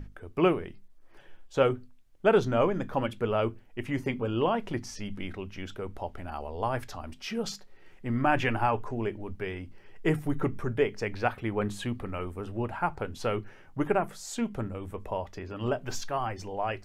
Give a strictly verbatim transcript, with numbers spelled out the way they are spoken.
Kablooey. So let us know in the comments below if you think we're likely to see Betelgeuse go pop in our lifetimes. Just imagine how cool it would be if we could predict exactly when supernovas would happen. So we could have supernova parties and let the skies light